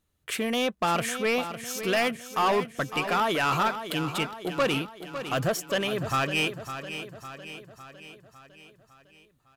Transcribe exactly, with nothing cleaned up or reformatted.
क्षिणे पार्श्वे Slade out पट्टिकायाः किञ्चित् उपरि अधस्तने भागे